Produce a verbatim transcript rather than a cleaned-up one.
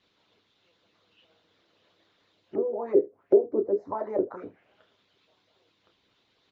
Новые опыты с Валеркой.